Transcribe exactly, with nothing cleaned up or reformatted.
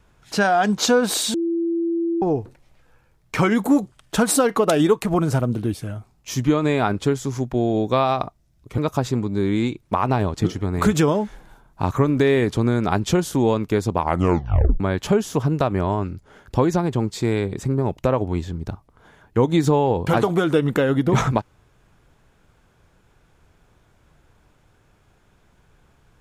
자, 안철수 결국 철수할 거다 이렇게 보는 사람들도 있어요. 주변에 안철수 후보가 생각하시는 분들이 많아요. 제 주변에. 그죠? 아, 그런데 저는 안철수 의원께서 정말 철수한다면 더 이상의 정치에 생명 없다라고 보이십니다. 여기서 별똥별 됩니까 여기도?